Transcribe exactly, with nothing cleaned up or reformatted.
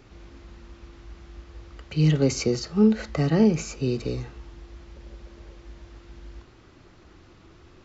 первый сезон вторая серия